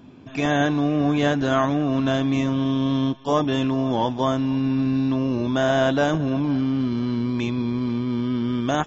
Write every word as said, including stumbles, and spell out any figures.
كانوا يدعون من قبل وظنوا ما لهم من